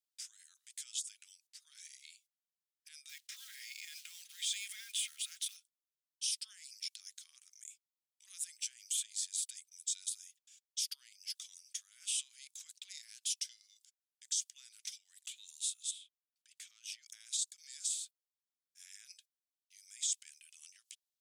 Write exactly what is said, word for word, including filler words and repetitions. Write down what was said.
prayer because they don't pray, and they pray and don't receive answers. That's a strange dichotomy. Well, I think James sees his statements as a strange contrast, so he quickly adds two explanatory clauses. Because you ask amiss, and you may spend it on your